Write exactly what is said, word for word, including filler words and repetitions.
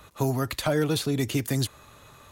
who work tirelessly to keep things